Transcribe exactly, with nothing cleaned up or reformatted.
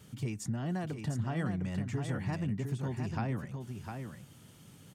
Kate's nine out of ten hiring managers are having difficulty hiring.